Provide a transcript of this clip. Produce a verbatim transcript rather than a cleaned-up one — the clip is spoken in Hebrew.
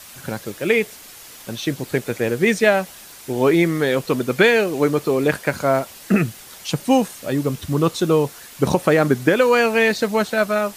מבחינה כלכלית, אנשים פותחים את הטלוויזיה, רואים אותו מדבר, רואים אותו הולך ככה שפוף, היו גם תמונות שלו בחוף הים בדלוור שבוע שעבר,